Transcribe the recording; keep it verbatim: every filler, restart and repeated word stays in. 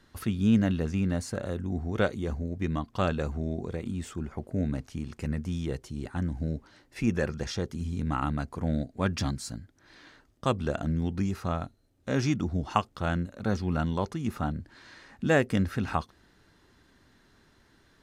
الصحفيين الذين سألوه رأيه بما قاله رئيس الحكومة الكندية عنه في دردشته مع ماكرون وجونسون، قبل أن يضيف: أجده حقا رجلا لطيفا، لكن في الحق